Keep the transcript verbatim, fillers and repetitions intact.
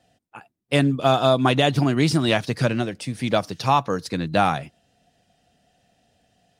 and uh, uh, my dad told me recently I have to cut another two feet off the top or it's going to die.